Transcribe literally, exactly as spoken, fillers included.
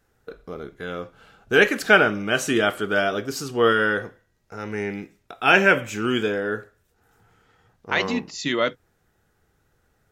let it go. Then it gets kind of messy after that. Like, this is where, I mean, I have Drew there. Um, I do too. I